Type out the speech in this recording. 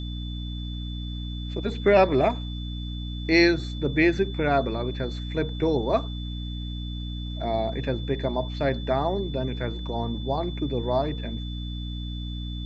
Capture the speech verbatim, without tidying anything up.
So this parabola is the basic parabola which has flipped over. Uh, it has become upside down, then it has gone one to the right and